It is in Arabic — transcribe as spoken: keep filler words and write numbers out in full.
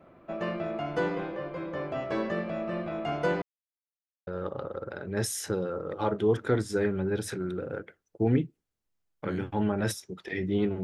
آه، ناس هارد وركرز زي المدارس الحكومي، اللي مم. هم ناس مجتهدين